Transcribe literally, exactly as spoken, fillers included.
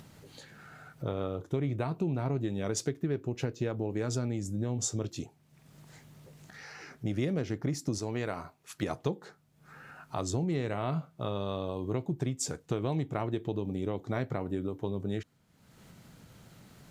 ktorých dátum narodenia, respektíve počatia, bol viazaný s dňom smrti. My vieme, že Kristus zomiera v piatok a zomiera v roku tridsať. To je veľmi pravdepodobný rok, najpravdepodobnejší.